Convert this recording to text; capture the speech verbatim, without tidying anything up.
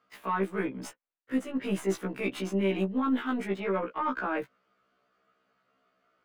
five rooms, putting pieces from Gucci's nearly one hundred year old archive